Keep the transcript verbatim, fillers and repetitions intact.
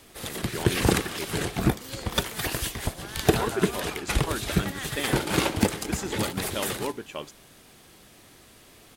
Joining the paper. Gorbachev is hard to understand. This is what Mikhail Gorbachev